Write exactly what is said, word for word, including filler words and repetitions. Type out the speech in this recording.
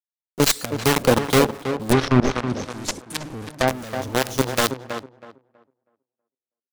que tot és un important dels gossos